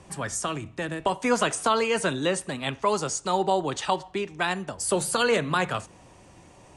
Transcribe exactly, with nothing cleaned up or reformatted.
That's why Sully did it. But feels like Sully isn't listening and throws a snowball which helps beat Randall. So Sully and Mike are